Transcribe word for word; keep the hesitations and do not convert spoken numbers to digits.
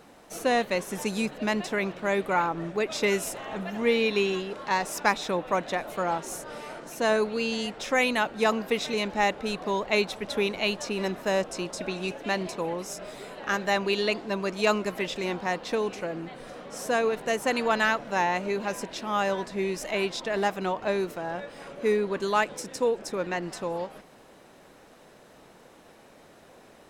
Service is a youth mentoring program, which is a really uh, special project for us. So we train up young visually impaired people aged between eighteen and thirty to be youth mentors, and then we link them with younger visually impaired children. So if there's anyone out there who has a child who's aged eleven or over who would like to talk to a mentor,